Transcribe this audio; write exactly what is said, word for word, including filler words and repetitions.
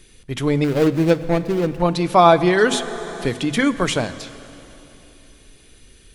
Between the ages of twenty and twenty-five years, fifty-two percent.